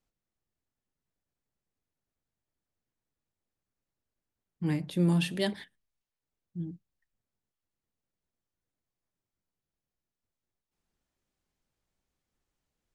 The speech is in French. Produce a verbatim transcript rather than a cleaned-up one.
Ouais, tu manges bien. Mm.